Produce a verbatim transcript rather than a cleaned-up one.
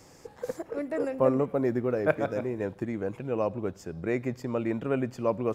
ఉంటుంది. పనిలో పని ఇది కూడా అయిపోయిందని నేను తిరిగి వెంటనే లోపలికి వచ్చాను. బ్రేక్ ఇచ్చి మళ్ళీ ఇంటర్వెల్ ఇచ్చి లోపలికి